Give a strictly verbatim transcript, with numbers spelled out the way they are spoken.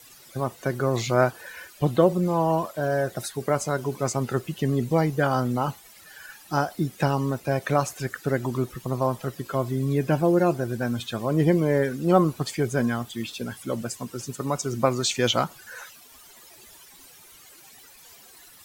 temat tego, że podobno ta współpraca Google'a z Anthropiciem nie była idealna i tam te klastry, które Google proponował Anthropicowi, nie dawały rady wydajnościowo. Nie wiemy, nie mamy potwierdzenia oczywiście na chwilę obecną, to jest informacja jest bardzo świeża.